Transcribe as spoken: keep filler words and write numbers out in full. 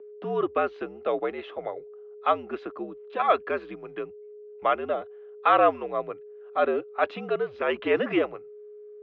Tour बासजों दावबायनाय समाव आं गोसोखौ जा गाज्रि मोनदों मानोना आराम नङामोन आरो आथिं गानो जायगायानो गैयामोन।